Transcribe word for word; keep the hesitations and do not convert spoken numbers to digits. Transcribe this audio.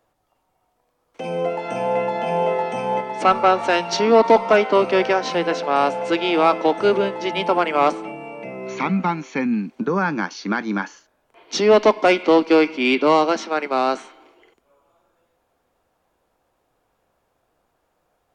さんばん線中央特快東京行き発車いたします。次は国分寺に停まります。さんばん線ドアが閉まります。中央特快東京行きドアが閉まります。